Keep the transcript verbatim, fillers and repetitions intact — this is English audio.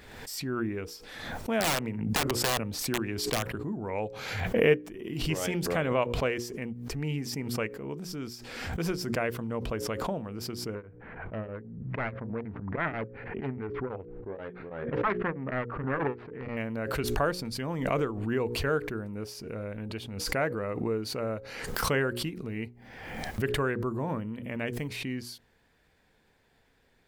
serious, well, I mean, Douglas Adams' serious Doctor Who role. It he right, seems right. kind of outplaced, and to me, he seems like, well, this is this is the guy from No Place Like Home, or this is a, a guy from Waiting from God in this role. Right, right. Aside from uh, Chronotis and uh, Chris Parsons, the only other real character in this, uh, in addition to Skagra, was uh, Claire Keatley, Victoria Burgoyne, and I think she's